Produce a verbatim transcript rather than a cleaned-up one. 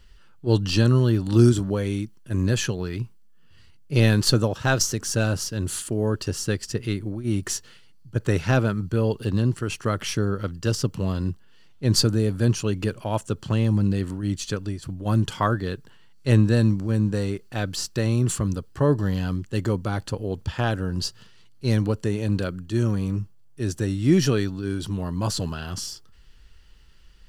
will generally lose weight initially. And so they'll have success in four to six to eight weeks, but they haven't built an infrastructure of discipline. And so they eventually get off the plan when they've reached at least one target. And then when they abstain from the program, they go back to old patterns. And what they end up doing is they usually lose more muscle mass.